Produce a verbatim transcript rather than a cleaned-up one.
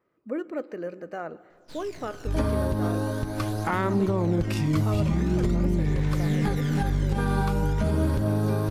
விழுப்புரத்தில் இருந்ததால் போய் பார்த்து I'm gonna keep you